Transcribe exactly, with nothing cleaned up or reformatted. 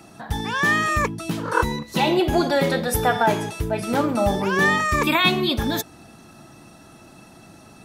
Я не буду это доставать. Возьмем новую. Вероник, ну